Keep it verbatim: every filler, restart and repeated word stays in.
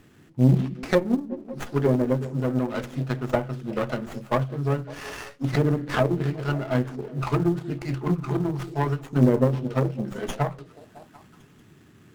nicht kennen. Es wurde ja in der letzten Sendung als Feedback gesagt, dass wir die Leute ein bisschen vorstellen sollen. Ich rede mit keinem geringeren als Gründungsmitglied und Gründungsvorsitzenden der Deutschen Tolkien-Gesellschaft.